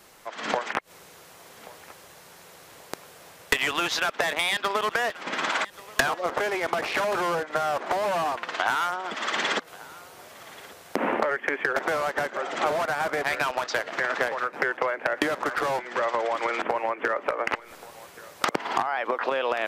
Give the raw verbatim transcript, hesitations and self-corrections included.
Did you loosen up that hand a little bit? No. I'm feeling in my shoulder and uh, forearm. Ah. Order two zero. I feel like I, I want to have it. Hang on one second. Here, okay. Corner clear to land taxi. You have control. Bravo one winds one one zero seven. All right, we're clear to land.